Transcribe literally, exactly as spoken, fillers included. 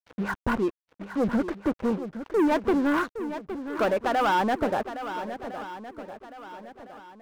やっぱりすごく素敵。似合ってるわ。これからはあなたが